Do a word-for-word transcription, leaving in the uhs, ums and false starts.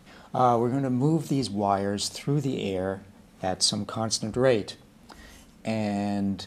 Uh, we're going to move these wires through the air at some constant rate. And